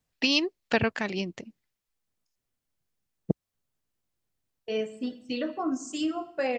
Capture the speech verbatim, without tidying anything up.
Team perro caliente. Eh, sí, sí los consigo,